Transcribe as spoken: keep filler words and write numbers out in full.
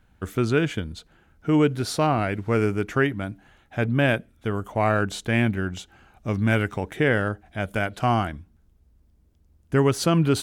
or physicians who would decide whether the treatment had met the required standards of medical care at that time. There was some